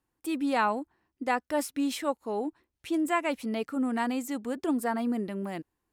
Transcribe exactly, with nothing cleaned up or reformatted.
टिभिआव "दा कस्बी श'खौ" फिन जागायफिन्नायखौ नुनानै जोबोद रंजानाय मोन्दोंमोन।